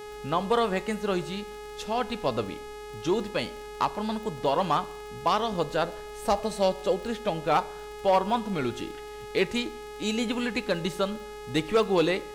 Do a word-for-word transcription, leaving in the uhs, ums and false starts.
Number of vacancy रही छटी पदवी जो आपण मानक दरमा बारह हजार सातश चौतीस टंका पर मंथ मिलूची। एठी इलिजिबिलिटी कंडीशन देखा गले